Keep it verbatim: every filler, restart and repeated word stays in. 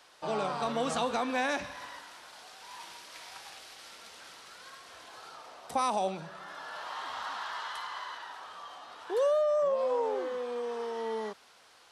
個娘咁冇手感嘅，花紅。